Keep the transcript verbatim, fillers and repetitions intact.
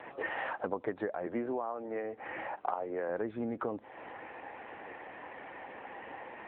Lebo keďže aj vizuálne, aj režijný kon...